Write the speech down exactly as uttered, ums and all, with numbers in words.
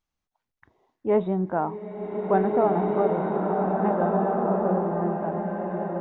Hi ha gent que, quan no saben les coses, neguen o se les inventen.